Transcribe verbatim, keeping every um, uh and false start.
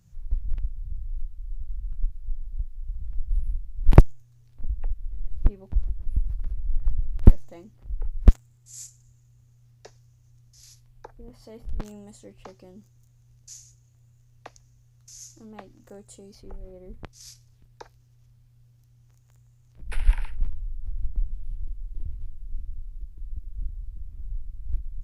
People shifting. Yes, I see Mister Chicken. I might go chase you later.